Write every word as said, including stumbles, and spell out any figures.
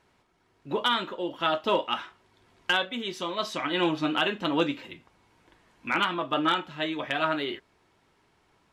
go'aanka uu qaato ah aabihiisoon la socon inuusan arrintan wadi karin macnaha ma bannaan tahay waxyaalahan ay